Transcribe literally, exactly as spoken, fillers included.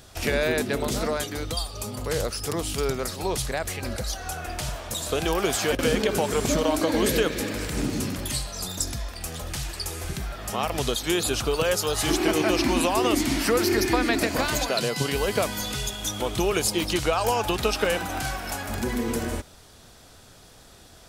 Čia demonstruoja individualų. Labai aštrus, veržlus krepšininkas. Staniulis čia veikia po krepšių Roką Gustį. Marmudas visiškai laisvas iš trijų taškų zonos. Šulskis pametė kamuolį. Aikštelėje kurį laiką. Matulis iki galo, du taškai.